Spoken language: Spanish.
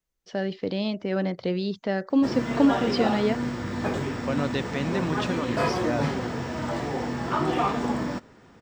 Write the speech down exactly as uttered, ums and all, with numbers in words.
O sea, diferente, una entrevista, ¿cómo se, cómo funciona allá? Bueno, depende mucho de la universidad.